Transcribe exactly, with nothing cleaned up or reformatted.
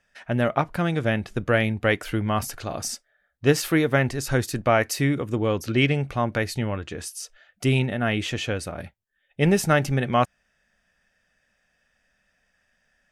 and their upcoming event, the Brain Breakthrough Masterclass. This free event is hosted by two of the world's leading plant-based neurologists, Dean and Ayesha Sherzai. In this ninety-minute masterclass,